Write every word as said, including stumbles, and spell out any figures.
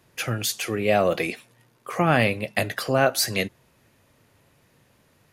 turns to reality, crying and collapsing in